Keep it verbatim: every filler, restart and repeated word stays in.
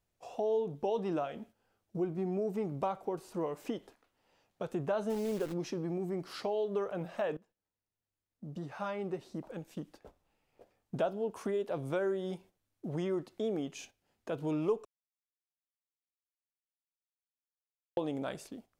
whole body line will be moving backwards through our feet. But it doesn't mean that we should be moving shoulder and head behind the hip and feet. That will create a very weird image that will look falling nicely.